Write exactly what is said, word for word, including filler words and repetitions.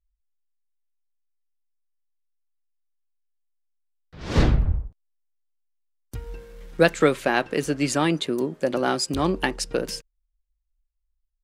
RetroFab is a design tool that allows non-experts